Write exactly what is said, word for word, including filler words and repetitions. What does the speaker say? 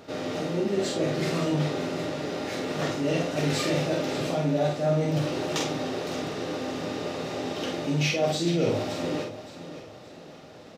I wouldn't expect to find there. I'd expect that to find that down in in Shaftsy Mill.